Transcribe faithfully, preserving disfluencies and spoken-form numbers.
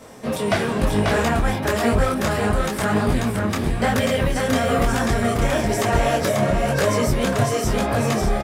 To you, but I wait, but I wait, but I wait from you. That be the reason that you wanna have it, cause it's sweet, cause it's sweet, cause it's